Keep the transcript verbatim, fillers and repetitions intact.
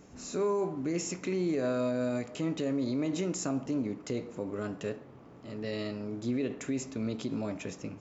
So basically uh, can you tell me, imagine something you take for granted and then give it a twist to make it more interesting.